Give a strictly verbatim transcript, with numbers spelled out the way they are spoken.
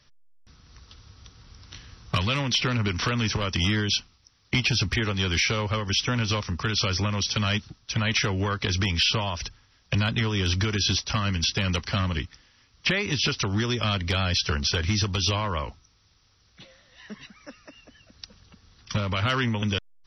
Uh, Leno and Stern have been friendly throughout the years. Each has appeared on the other show. However, Stern has often criticized Leno's Tonight Tonight Show work as being soft and not nearly as good as his time in stand-up comedy. Jay is just a really odd guy, Stern said. He's a bizarro. uh, by hiring Melinda